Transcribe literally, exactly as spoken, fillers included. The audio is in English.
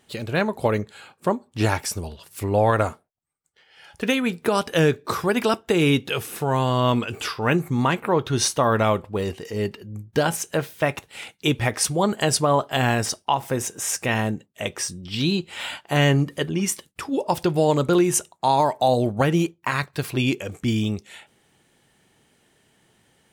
and today I'm recording from Jacksonville, Florida. Today we got a critical update from Trend Micro to start out with. It does affect Apex One as well as Office Scan X G, and at least two of the vulnerabilities are already actively being